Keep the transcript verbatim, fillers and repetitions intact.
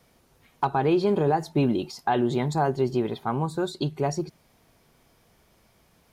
Apareix en relats bíblics, al·lusions a altres llibres famosos i clàssics.